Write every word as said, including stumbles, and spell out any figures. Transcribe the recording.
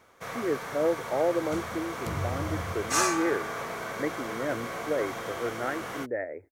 She has held all the Munchkins in bondage for many years, making them slaves for her night and day.